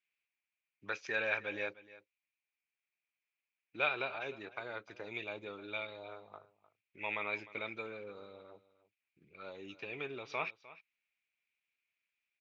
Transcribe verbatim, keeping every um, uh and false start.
بس يا اهبل. لا لا عادي، الحاجة بتتعمل عادي، أقول لها يا ماما أنا عايز الكلام ده آه، يتعمل لو صح.